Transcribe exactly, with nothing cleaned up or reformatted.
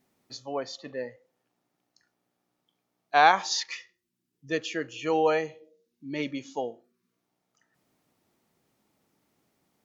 His voice today. Ask that your joy may be full.